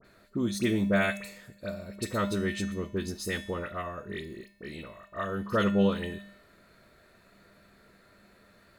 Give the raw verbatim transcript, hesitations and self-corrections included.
who's giving back uh, to conservation from a business standpoint are, you know, are incredible, and